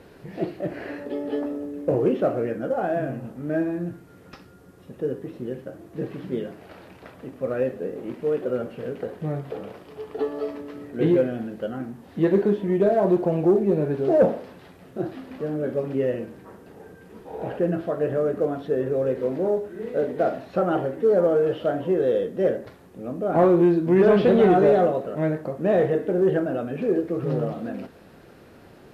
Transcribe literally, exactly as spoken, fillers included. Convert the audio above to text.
Oh oui, ça reviendra, hein, mais c'était difficile ça, difficile. Il faut être, il faut être dans le ouais. Le et jeune maintenant. Il n'y avait que celui-là, Air de Congo, ou il y en avait d'autres? Oh, il y en avait combien? Parce qu'une fois que j'avais commencé à jouer au Congo, euh, ça m'arrêtait, alors j'ai changé d'air. Ah, vous, vous les enchaîniez les airs à l'autre. Ouais, mais je ne perdais jamais la mesure, toujours mmh. la même.